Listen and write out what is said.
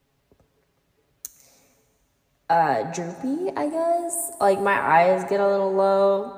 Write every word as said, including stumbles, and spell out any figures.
uh, droopy, I guess. Like, my eyes get a little low.